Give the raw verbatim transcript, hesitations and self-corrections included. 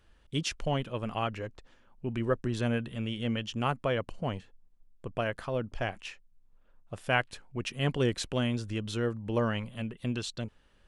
Each point of an object will be represented in the image not by a point, but by a colored patch, a fact which amply explains the observed blurring and indistinct.